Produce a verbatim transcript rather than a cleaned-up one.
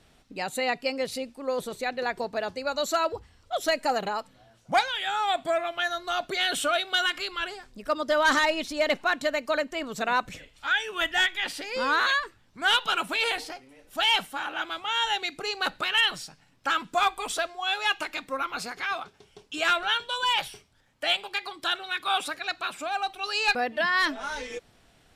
ya sea aquí en el Círculo Social de la Cooperativa Dos Aguas o cerca de Rato. Bueno, yo por lo menos no pienso irme de aquí, María. ¿Y cómo te vas a ir si eres parte del colectivo, Serapio? Ay, ¿verdad que sí? ¿Ah? No, pero fíjese, Fefa, la mamá de mi prima Esperanza, tampoco se mueve hasta que el programa se acaba. Y hablando de eso, tengo que contarle una cosa que le pasó el otro día. ¿Verdad? Ay.